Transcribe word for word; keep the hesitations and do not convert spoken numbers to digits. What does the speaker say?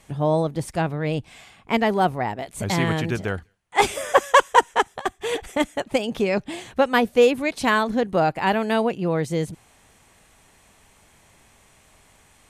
hole of discovery. And I love rabbits. I see and what you did there. Thank you. But my favorite childhood book, I don't know what yours is.